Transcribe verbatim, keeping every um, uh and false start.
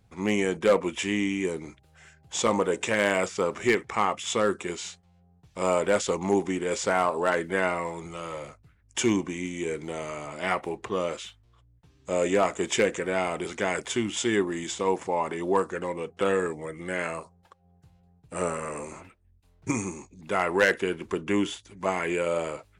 me and Double G and some of the cast of Hip Hop Circus. Uh, that's a movie that's out right now on uh, Tubi and uh, Apple Plus. Uh, y'all can check it out. It's got two series so far. They're working on a third one now. Uh, directed and produced by uh,